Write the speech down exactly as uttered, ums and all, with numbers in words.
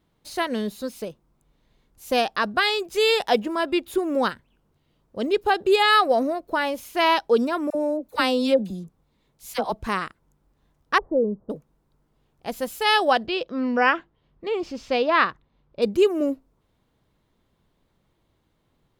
hyɛ no nso sɛ, sɛ aban gye adwuma bi to mu a, onipa biara wɔ ho kwan sɛ onya mu kwan yɛ bi, sɛ ɔpɛ a. Afei nso, ɛsɛ sɛ wɔde mmara ne nhyehyɛeɛ a ɛdi mu